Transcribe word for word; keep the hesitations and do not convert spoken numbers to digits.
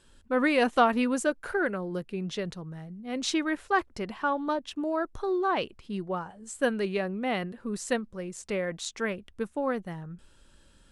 Maria thought he was a colonel-looking gentleman, and she reflected how much more polite he was than the young men who simply stared straight before them.